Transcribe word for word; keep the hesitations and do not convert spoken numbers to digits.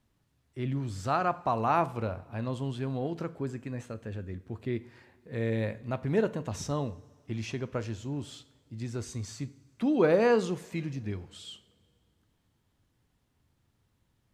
ele usar a palavra, aí nós vamos ver uma outra coisa aqui na estratégia dele, porque é, na primeira tentação, ele chega para Jesus e diz assim, se tu és o Filho de Deus.